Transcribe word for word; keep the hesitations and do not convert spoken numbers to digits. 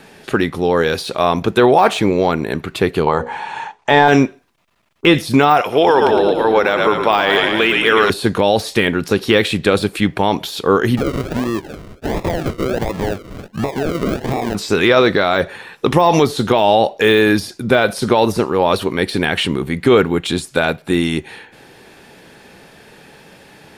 pretty glorious. Um, but they're watching one in particular, and it's not horrible or whatever by late era Seagal standards. Like, he actually does a few bumps, or he to the other guy. The problem with Seagal is that Seagal doesn't realize what makes an action movie good, which is that the